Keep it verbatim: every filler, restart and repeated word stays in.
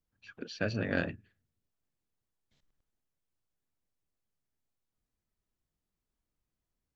Você acha legal?